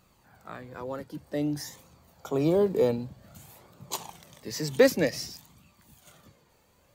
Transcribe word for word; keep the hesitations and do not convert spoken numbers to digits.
I, I want to keep things cleared, and this is business.